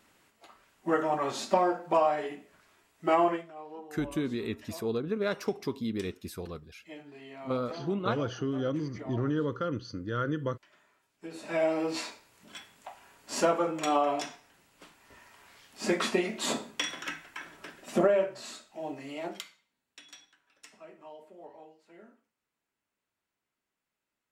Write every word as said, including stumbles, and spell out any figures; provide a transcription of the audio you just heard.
We're going to start by mounting a little kötü bir etkisi olabilir veya çok çok iyi bir etkisi olabilir. Bunlar ama şu yalnız ironiye bakar mısın? Yani bak This has seven uh, sixteenths threads on the end. Tighten all four holes here.